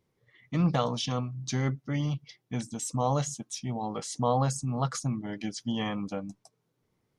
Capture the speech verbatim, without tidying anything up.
In Belgium, Durbry is the smallest city while the smallest in Luxembourg is Vianden.